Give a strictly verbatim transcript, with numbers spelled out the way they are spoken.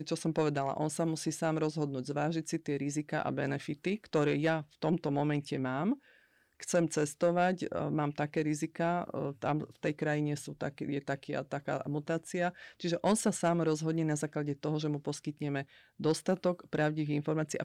čo som povedala, on sa musí sám rozhodnúť, zvážiť si tie rizika a benefity, ktoré ja v tomto momente mám. Chcem cestovať, mám také rizika, tam v tej krajine sú taký, je taký a taká mutácia. Čiže on sa sám rozhodne na základe toho, že mu poskytneme dostatok pravdivých informácií a